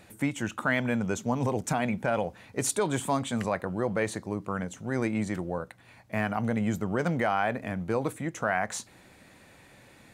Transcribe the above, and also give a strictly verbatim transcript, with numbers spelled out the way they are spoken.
Features crammed into this one little tiny pedal. It still just functions like a real basic looper, and it's really easy to work. And I'm going to use the rhythm guide and build a few tracks.